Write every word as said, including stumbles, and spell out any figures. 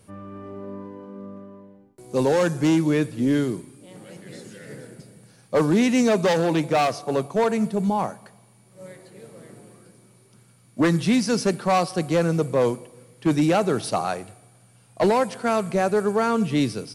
The Lord be with you. And with your spirit. A reading of the Holy Gospel according to Mark. Lord, to you, Lord. When Jesus had crossed again in the boat to the other side, a large crowd gathered around Jesus,